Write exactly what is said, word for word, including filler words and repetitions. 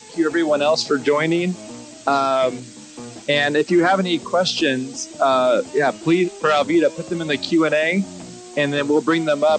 Thank you everyone else for joining. Um, and if you have any questions, uh, yeah, please, for Alvita, put them in the Q and A, and then we'll bring them up